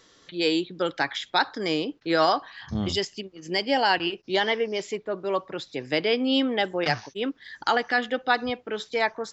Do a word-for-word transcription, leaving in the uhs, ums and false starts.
jejich byl tak špatný, jo, hmm. že s tím nic nedělali. Já nevím, jestli to bylo prostě vedením nebo jakým, ale každopádně prostě jako